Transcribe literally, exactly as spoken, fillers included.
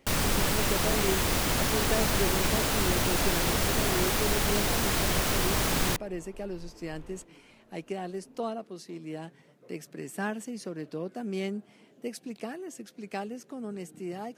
Me parece que a los estudiantes hay que darles toda la posibilidad de expresarse y sobre todo también de explicarles, explicarles con honestidad.